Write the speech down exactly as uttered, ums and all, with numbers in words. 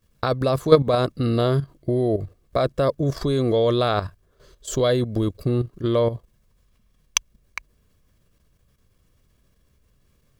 Ablafue ba nna wo pata ufue ngola suai buekun lo.